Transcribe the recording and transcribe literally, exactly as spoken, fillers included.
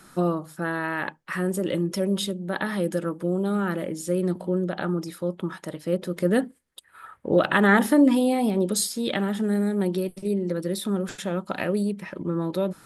اه، فهنزل انترنشيب بقى، هيدربونا على ازاي نكون بقى مضيفات محترفات وكده. وانا عارفه ان هي يعني، بصي انا عارفه ان انا مجالي اللي بدرسه ملوش علاقه قوي بح- بموضوع